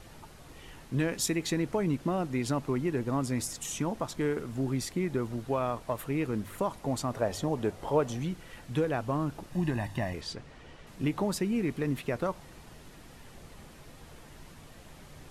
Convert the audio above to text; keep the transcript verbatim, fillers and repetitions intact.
Ne sélectionnez pas uniquement des employés de grandes institutions parce que vous risquez de vous voir offrir une forte concentration de produits de la banque ou de la caisse. Les conseillers et les planificateurs